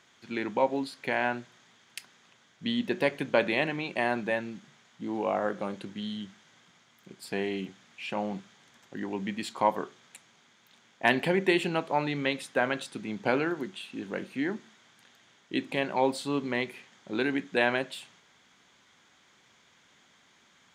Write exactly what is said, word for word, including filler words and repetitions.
the little bubbles can be detected by the enemy, and then you are going to be, let's say, shown, or you will be discovered. And cavitation not only makes damage to the impeller, which is right here, it can also make a little bit damage